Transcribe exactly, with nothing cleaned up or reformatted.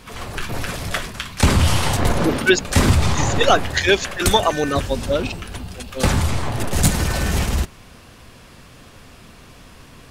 En plus, c'est la crève tellement à mon avantage.